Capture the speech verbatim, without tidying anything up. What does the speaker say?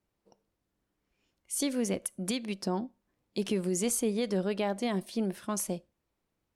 Si vous êtes débutant et que vous essayez de regarder un film français.